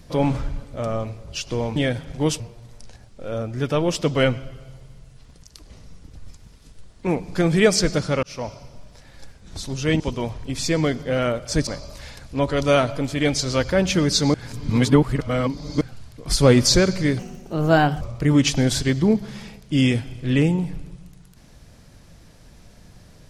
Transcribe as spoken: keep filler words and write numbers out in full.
о том, что не Господь для того, чтобы... Ну, конференция – это хорошо, служение Господу, и все мы э, с этим. Но когда конференция заканчивается, мы, мы э, в своей церкви, в привычную среду, и лень